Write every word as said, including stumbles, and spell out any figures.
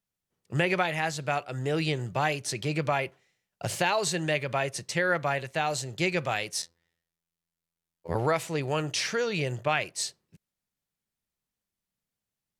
A megabyte has about a million bytes, a gigabyte, a thousand megabytes, a terabyte, a thousand gigabytes, or roughly one trillion bytes.